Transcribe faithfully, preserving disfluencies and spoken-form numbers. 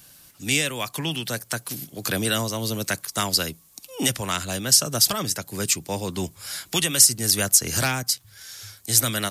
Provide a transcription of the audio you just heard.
mieru a kľudu, tak, tak okrem iného samozrejme, tak naozaj neponáhľajme sa, dá spravíme si takú väčšiu pohodu. Budeme si dnes viacej hrať, neznamená